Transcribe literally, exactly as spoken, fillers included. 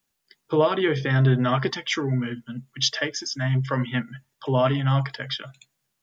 Palladio founded an architectural movement which takes its name from him, Palladian architecture.